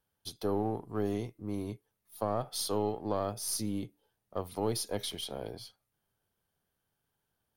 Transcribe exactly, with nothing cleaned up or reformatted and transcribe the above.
Do, re, mi, fa, sol, la, si, a voice exercise.